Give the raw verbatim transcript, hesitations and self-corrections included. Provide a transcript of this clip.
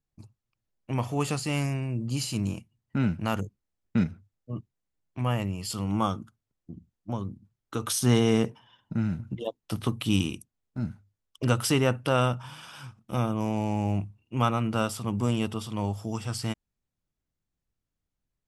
まあ、放射線技師にうん。なるうん。前に、その、まあ、まあ、学生うん。でやった時、うん。学生でやった、あのー学んだその分野とその放射線